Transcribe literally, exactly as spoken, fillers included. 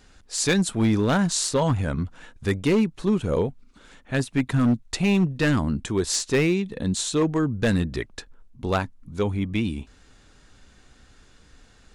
Since we last saw him, the gay Pluto has become tamed down to a staid and sober Benedict, black though he be.